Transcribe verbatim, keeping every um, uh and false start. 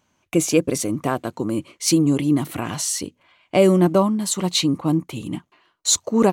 che si è presentata come signorina Frassi, è una donna sulla cinquantina, scura